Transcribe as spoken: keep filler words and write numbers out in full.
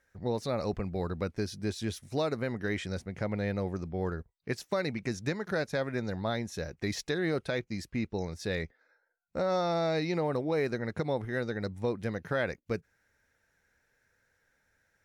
well, it's not an open border, but this this just flood of immigration that's been coming in over the border. It's funny because Democrats have it in their mindset. They stereotype these people and say, uh, you know, in a way, they're going to come over here and they're going to vote Democratic. But